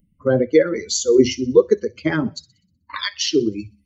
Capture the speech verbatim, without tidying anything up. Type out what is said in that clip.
chronic areas. So as you look at the count, actually,